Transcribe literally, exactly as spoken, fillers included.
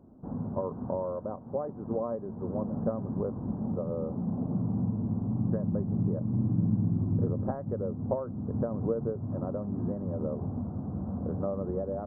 are, are about twice as wide as the one that comes with the transmission kit. There's a packet of parts that comes with it, and I don't use any of those. There's none of the adapters.